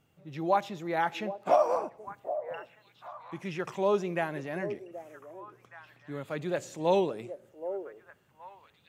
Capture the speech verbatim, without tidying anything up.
Did you watch his reaction? Because you're closing down his energy. You know, if I do that slowly,